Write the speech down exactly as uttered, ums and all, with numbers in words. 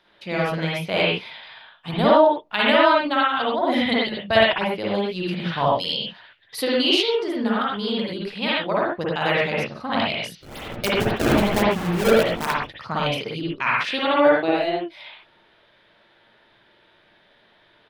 materials and they say, I know, I know I'm not a woman, but I feel like you can help me. So niching does not mean that you can't work with other types of clients. It's like you would attract clients that you actually want to work with.